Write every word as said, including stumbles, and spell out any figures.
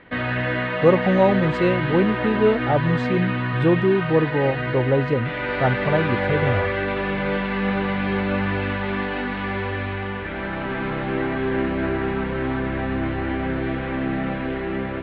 दरखंआव मोनसे बयनिख्रुइबो आबुंसिन जौदु बर्ग दब्लाइजों दानख'नाय लिरथाइ दङ।